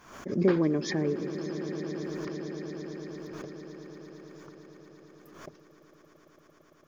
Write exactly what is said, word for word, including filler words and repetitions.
de Buenos Aires.